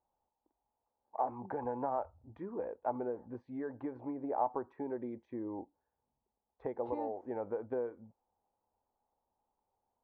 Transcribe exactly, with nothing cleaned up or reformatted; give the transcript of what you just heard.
I'm gonna not do it. I'm gonna, this year gives me the opportunity to take a little, you know, the, the,